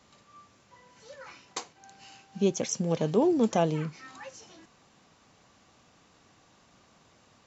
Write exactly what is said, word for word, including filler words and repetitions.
Ветер с моря дул, Натали.